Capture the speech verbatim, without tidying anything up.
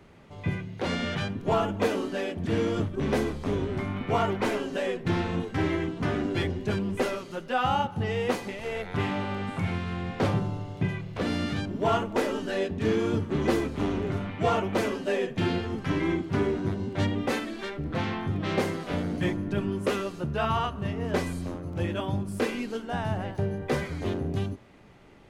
What will they do? What will they do? Victims of the darkness. What will they do? What will they do? Victims of the darkness, they don't see the light.